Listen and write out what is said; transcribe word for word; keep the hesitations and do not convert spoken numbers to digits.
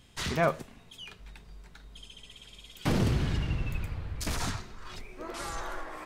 Get out.